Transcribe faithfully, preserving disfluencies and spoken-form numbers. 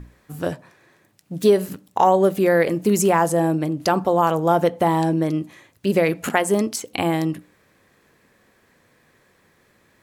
give all of your enthusiasm and dump a lot of love at them and be very present and